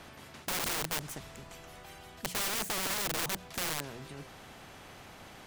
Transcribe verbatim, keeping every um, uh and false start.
बन सकती थी। किशोरी से बहुत जो